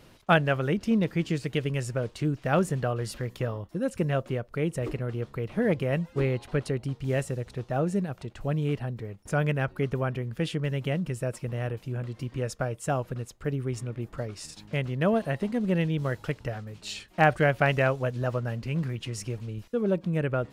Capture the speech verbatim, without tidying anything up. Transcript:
On level eighteen, the creatures are giving us about two thousand dollars per kill. So that's going to help the upgrades. I can already upgrade her again, which puts our D P S at extra one thousand up to twenty-eight hundred. So I'm going to upgrade the Wandering Fisherman again because that's going to add a few hundred D P S by itself and it's pretty reasonably priced. And you know what? I think I'm going to need more click damage after I find out what level nineteen creatures give me. So we're looking at about